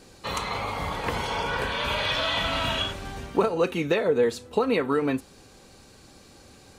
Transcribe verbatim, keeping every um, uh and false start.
Well, looky there, there's plenty of room in...